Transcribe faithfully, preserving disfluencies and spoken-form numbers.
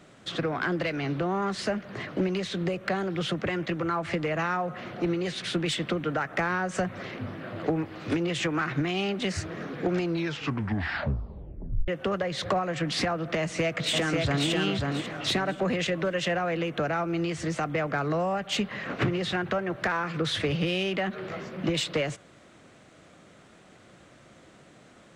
ministro André Mendonça, o ministro decano do Supremo Tribunal Federal e ministro substituto da Casa, o ministro Gilmar Mendes, o ministro do diretor da Escola Judicial do T S E, Cristiano Zanin, senhora Corregedora-Geral Eleitoral, ministra Isabel Galotti, o ministro Antônio Carlos Ferreira, deste T S E.